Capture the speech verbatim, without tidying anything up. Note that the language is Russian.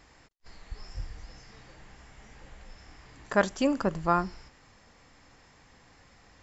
картинка два